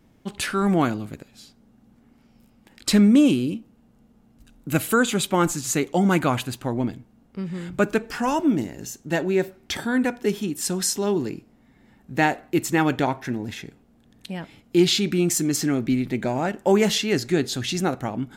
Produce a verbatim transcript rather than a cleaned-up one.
turmoil over this. To me, the first response is to say, oh my gosh, this poor woman. Mm-hmm. But the problem is that we have turned up the heat so slowly that it's now a doctrinal issue. Yeah. Is she being submissive and obedient to God? Oh, yes, she is. Good. So she's not the problem.